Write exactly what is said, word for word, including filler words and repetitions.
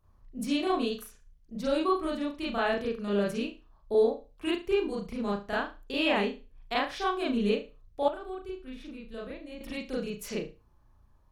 Genomics, জৈব প্রযুক্তি biotechnology ও কৃত্রিম বুদ্ধিমত্তা এআই একসঙ্গে মিলে পরবর্তী কৃষি বিপ্লবের নেতৃত্ব দিচ্ছে।